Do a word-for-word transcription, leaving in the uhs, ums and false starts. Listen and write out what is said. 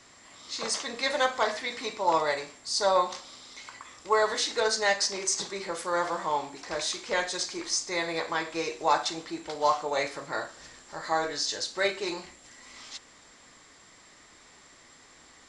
She's been given up by three people already, so wherever she goes next needs to be her forever home, because she can't just keep standing at my gate watching people walk away from her. Her heart is just breaking.